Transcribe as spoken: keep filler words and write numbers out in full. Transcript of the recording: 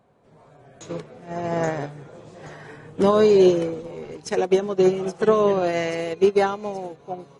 Eh, noi ce l'abbiamo dentro e viviamo con